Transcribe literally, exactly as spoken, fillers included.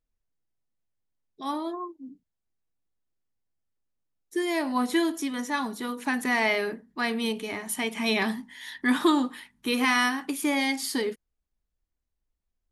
哦，对，我就基本上我就放在外面给它晒太阳，然后给它一些水